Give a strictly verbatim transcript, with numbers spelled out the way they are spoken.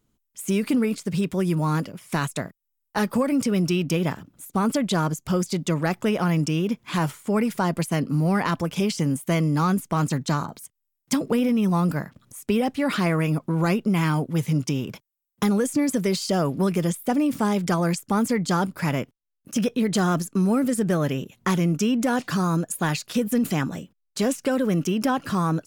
so you can reach the people you want faster. According to Indeed data, sponsored jobs posted directly on Indeed have forty-five percent more applications than non-sponsored jobs. Don't wait any longer. Speed up your hiring right now with Indeed. And listeners of this show will get a seventy-five dollars sponsored job credit to get your jobs more visibility at Indeed.com slash kids and family. Just go to Indeed.com